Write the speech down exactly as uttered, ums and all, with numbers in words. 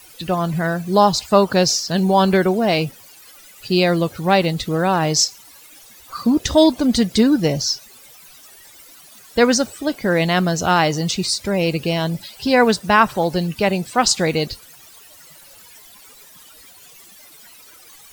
on her, lost focus, and wandered away. Pierre looked right into her eyes. Who told them to do this? There was a flicker in Emma's eyes, and she strayed again. Pierre was baffled and getting frustrated.